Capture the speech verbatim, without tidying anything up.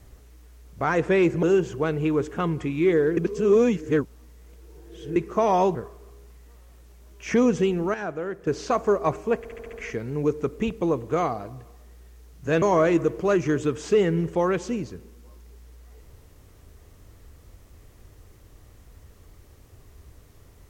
By faith Moses, when he was come to years, he called her, choosing rather to suffer affliction with the people of God than enjoy the pleasures of sin for a season.